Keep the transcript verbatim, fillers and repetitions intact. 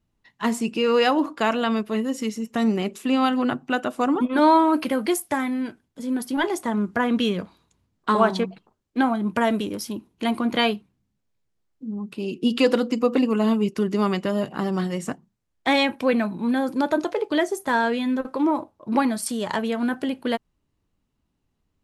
Así que voy a buscarla. ¿Me puedes decir si está en Netflix o alguna plataforma? No, creo que está en, si no estoy mal, está en Prime Video. O Ah, H B O. No, en Prime Video, sí. La encontré ahí. ok. ¿Y qué otro tipo de películas has visto últimamente ade- además de esa? Eh, bueno, no, no tanto películas, estaba viendo como, bueno, sí, había una película